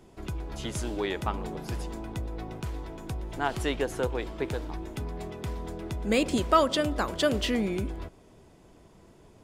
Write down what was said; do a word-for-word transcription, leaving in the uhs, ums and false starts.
其实我也帮了我自己。那这个社会会更好。媒体暴政导正之余。